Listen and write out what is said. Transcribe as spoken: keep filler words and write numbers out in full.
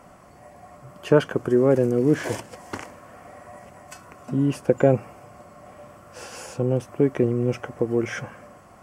чашка приварена выше. И стакан с самостойкой немножко побольше.